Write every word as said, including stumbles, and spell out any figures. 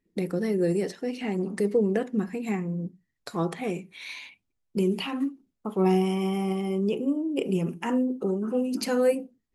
để có thể giới thiệu cho khách hàng những cái vùng đất mà khách hàng có thể đến thăm, hoặc là những địa điểm ăn uống vui chơi.